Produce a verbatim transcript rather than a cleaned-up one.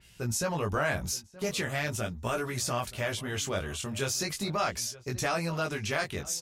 than similar brands. Get your hands on buttery soft cashmere sweaters from just sixty bucks, Italian leather jackets,